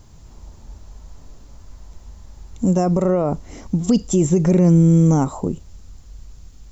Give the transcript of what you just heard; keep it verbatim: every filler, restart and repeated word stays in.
добро выйти из игры нахуй